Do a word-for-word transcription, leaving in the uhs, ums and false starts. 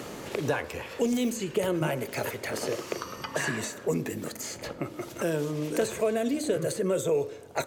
Danke. Und nehmen Sie gern meine Kaffeetasse. Sie ist unbenutzt. Ähm, das Fräulein Lisa, das immer so